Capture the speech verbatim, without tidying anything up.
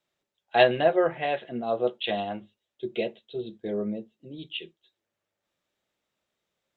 I'll never have another chance to get to the pyramids in Egypt.